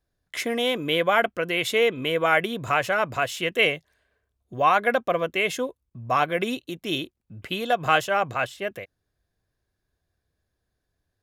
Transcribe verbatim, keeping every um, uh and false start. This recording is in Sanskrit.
दक्षिणे मेवाड़प्रदेशे मेवाड़ीभाषा भाष्यते, वागडपर्वतेषु बागडी इति भीलभाषा भाष्यते।